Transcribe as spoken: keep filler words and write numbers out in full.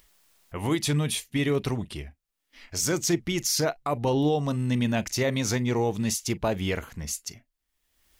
Вытянуть вперед руки. Зацепиться обломанными ногтями за неровности поверхности.